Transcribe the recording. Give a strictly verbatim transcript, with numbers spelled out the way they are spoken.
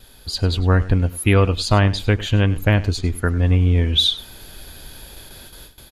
has worked in the field of science fiction and fantasy for many years.